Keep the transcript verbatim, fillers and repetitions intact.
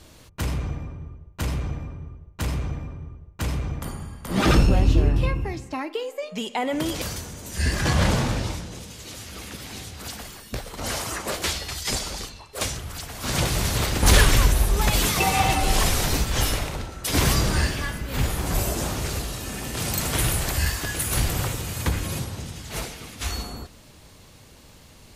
My pleasure. You care for stargazing? The enemy...